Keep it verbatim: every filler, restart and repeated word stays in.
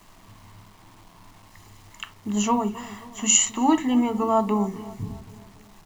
джой существует ли мегалодон